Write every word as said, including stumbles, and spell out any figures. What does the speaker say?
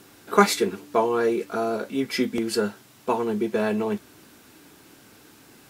Question by uh, YouTube user Barnaby Bear nine.